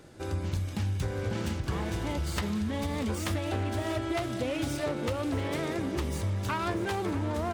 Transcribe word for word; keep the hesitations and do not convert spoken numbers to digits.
I've had so many say that the days of romance are no more.